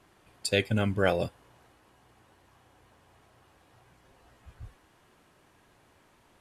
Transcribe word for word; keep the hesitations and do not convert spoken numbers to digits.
Take an umbrella.